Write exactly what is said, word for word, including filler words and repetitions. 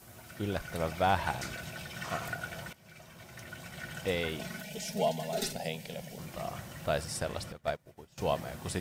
yllättävän vähän ei suomalaista henkilökuntaa, tai siis sellaista, joka ei puhu suomea, kun sit